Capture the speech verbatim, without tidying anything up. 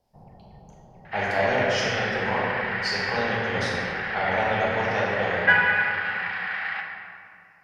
Al caer John en temor, se esconde en el closet, agarrando la puerta de una mano.